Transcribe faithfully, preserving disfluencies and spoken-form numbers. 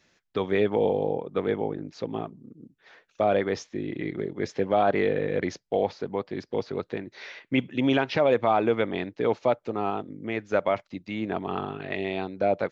dovevo, dovevo insomma fare questi, queste varie risposte, botte risposte col tennis. Mi, mi lanciava le palle ovviamente, ho fatto una mezza partitina, ma è andata